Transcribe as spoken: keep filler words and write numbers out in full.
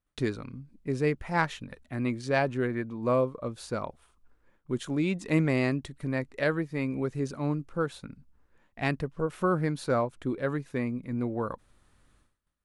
Egotism is a passionate and exaggerated love of self, which leads a man to connect everything with his own person and to prefer himself to everything in the world.